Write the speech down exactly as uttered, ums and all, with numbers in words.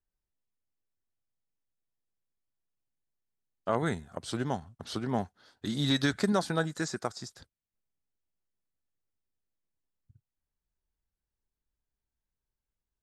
Ah oui, absolument, absolument. Et il est de quelle nationalité cet artiste?